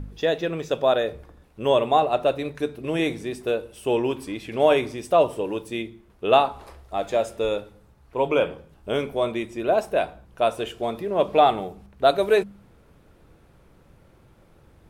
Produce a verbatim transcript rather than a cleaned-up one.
Ceea ce nu mi se pare normal atâta timp cât nu există soluții și nu existau soluții la această problemă. În condițiile astea, ca să-și continuă planul, dacă vreți,